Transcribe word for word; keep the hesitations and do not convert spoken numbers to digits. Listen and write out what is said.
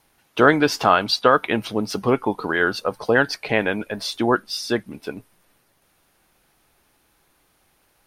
During this time, Stark influenced the political careers of Clarence Cannon and Stuart Symington.